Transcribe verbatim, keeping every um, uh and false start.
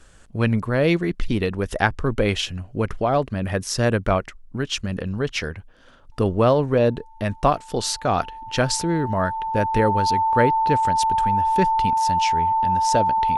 When Gray repeated with approbation what Wildman had said about Richmond and Richard, the well-read and thoughtful Scott justly remarked that there was a great difference between the fifteenth century and the seventeenth.